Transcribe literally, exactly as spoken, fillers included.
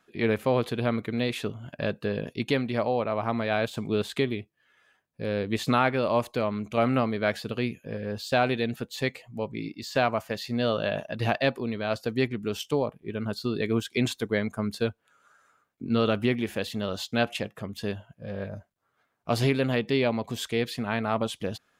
eller i forhold til det her med gymnasiet, at øh, igennem de her år, der var ham og jeg som uadskillige. Øh, vi snakkede ofte om drømmene om iværksætteri, øh, særligt inden for tech, hvor vi især var fascineret af, af det her app-univers, der virkelig blev stort i den her tid. Jeg kan huske, Instagram kom til, noget der virkelig fascinerede, Snapchat kom til, øh, og så hele den her idé om at kunne skabe sin egen arbejdsplads.